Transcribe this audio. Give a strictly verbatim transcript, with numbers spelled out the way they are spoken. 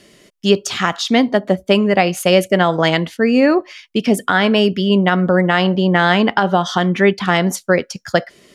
the attachment that the thing that I say is going to land for you, because I may be number ninety-nine of a hundred times for it to click